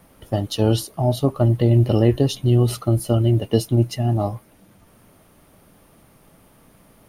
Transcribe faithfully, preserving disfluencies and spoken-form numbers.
Adventures also contained the latest news concerning the Disney Channel.